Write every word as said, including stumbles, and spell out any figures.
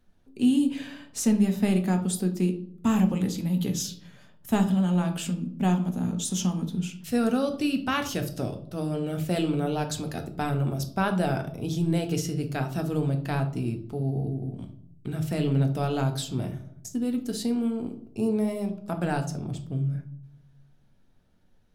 Ή σε ενδιαφέρει κάπως το ότι πάρα πολλές γυναίκες θα ήθελαν να αλλάξουν πράγματα στο σώμα τους? Θεωρώ ότι υπάρχει αυτό, το να θέλουμε να αλλάξουμε κάτι πάνω μας. Πάντα οι γυναίκες ειδικά θα βρούμε κάτι που να θέλουμε να το αλλάξουμε. Στην περίπτωσή μου είναι τα μπράτσα μου, ας πούμε.